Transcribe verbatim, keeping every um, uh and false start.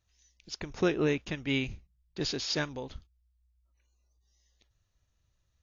It's completely can be disassembled.